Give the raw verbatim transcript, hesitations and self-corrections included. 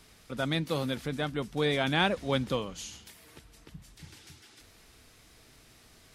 departamentos donde el Frente Amplio puede ganar o en todos?